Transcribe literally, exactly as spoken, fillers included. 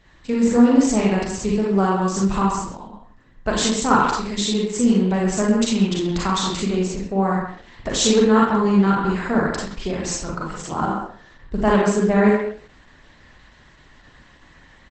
She was going to say that to speak of love was impossible, but she stopped because she had seen by the sudden change in Natasha two days before that she would not only not be hurt if Pierre spoke of his love, but that it was the very